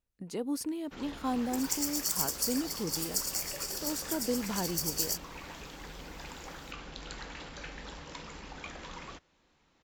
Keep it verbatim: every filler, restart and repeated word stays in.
جب اس نے اپنے خاندان کو ایک حادثے میں کھو دیا تو اس کا دل بھاری ہو گیا۔